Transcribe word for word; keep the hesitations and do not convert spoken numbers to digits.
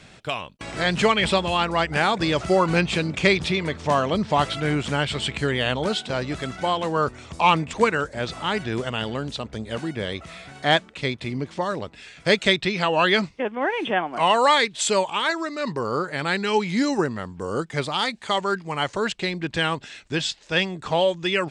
com. And joining us on the line right now, the aforementioned K T McFarland, Fox News national security analyst. Uh, you can follow her on Twitter, as I do, and I learn something every day, at K T McFarland. Hey, K T, how are you? Good morning, gentlemen. All right, so I remember, and I know you remember, because I covered, when I first came to town, this thing called the